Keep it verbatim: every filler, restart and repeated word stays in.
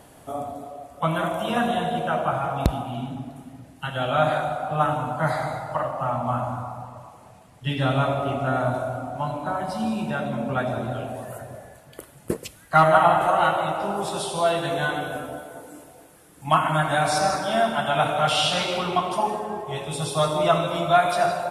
Pengertian yang kita pahami ini adalah langkah pertama di dalam kita mengkaji dan mempelajari Al-Quran. Karena Al-Quran itu sesuai dengan makna dasarnya adalah kasyai'ul maqru', yaitu sesuatu yang dibaca.